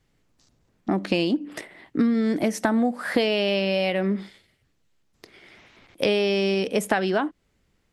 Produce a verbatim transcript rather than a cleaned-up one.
Ok. Mm, esta mujer eh, está viva.